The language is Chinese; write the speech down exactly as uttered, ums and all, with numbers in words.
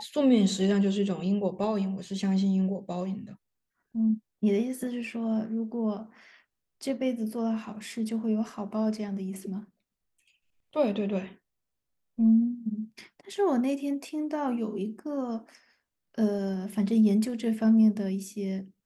宿命实际上就是一种因果报应，我是相信因果报应的。嗯，你的意思是说，如果这辈子做了好事，就会有好报这样的意思吗？对对对。嗯，但是我那天听到有一个，呃，反正研究这方面的一些